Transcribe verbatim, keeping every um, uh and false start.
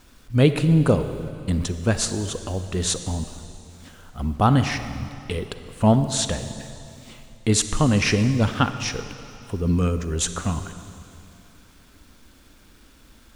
making gold into vessels of dishonour, and banishing it from the state, is punishing the hatchet for the murderer's crime.